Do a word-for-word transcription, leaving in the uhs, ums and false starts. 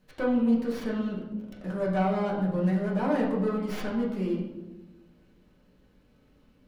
v tom mýtu jsem hledala, nebo nehledala, jako by oni sami ty